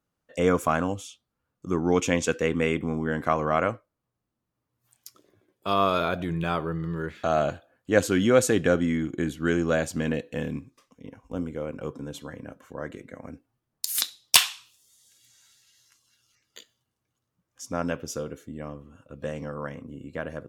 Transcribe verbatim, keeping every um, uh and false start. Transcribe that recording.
A O finals, the rule change that they made when we were in Colorado? Uh, I do not remember. Uh, yeah, so U S A W is really last minute, and you know, let me go ahead and open this rain up before I get going. It's not an episode if you don't have a bang or a rain. You, you got to have